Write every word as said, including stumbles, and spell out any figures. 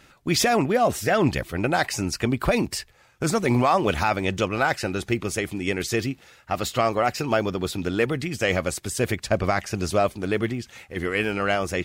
We sound, we all sound different, and accents can be quaint. There's nothing wrong with having a Dublin accent. As people say from the inner city, have a stronger accent. My mother was from the Liberties. They have a specific type of accent as well from the Liberties. If you're in and around, say,